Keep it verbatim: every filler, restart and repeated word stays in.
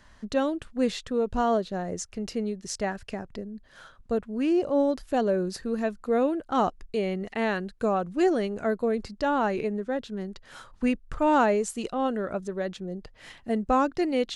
"Don't wish to apologize," continued the staff captain, "but we old fellows who have grown up in and, God willing, are going to die in the regiment, we prize the honor of the regiment, and Bogdanitch